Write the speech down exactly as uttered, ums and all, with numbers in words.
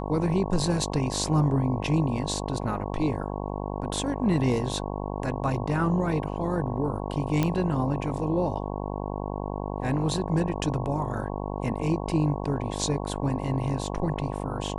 Whether he possessed a slumbering genius does not appear, but certain it is that by downright hard work he gained a knowledge of the law, and was admitted to the bar in eighteen thirty-six when in his twenty-first